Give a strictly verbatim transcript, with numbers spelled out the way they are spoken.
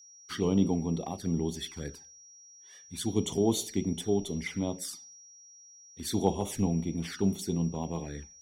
Beschleunigung und Atemlosigkeit. Ich suche Trost gegen Tod und Schmerz. Ich suche Hoffnung gegen Stumpfsinn und Barbarei.